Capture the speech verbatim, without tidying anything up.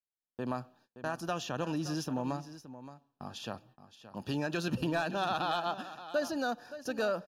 对吗？大家知道 shalom 的意思是什么吗？啊，shal， 平安就是平安啊。但是呢，这个